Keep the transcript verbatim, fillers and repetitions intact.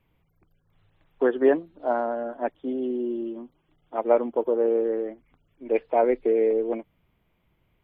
Pues bien, uh, aquí hablar un poco de, de esta ave que, bueno,